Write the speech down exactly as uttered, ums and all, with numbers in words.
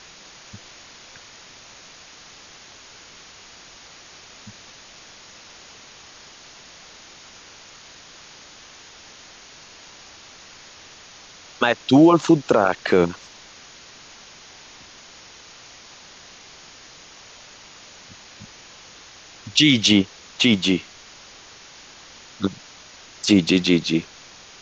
Ma è tuo il food truck? Gigi, Gigi, Gigi, Gigi.